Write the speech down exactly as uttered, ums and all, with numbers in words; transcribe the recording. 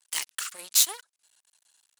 That creature?